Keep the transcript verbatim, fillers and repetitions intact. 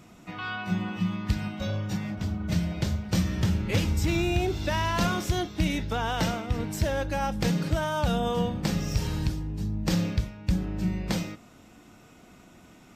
eighteen thousand people took off their clothes.